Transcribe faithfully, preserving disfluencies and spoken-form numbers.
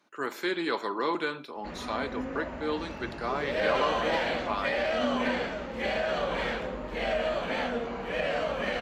Graffiti of a rodent on side of brick building with guy in yellow walking by.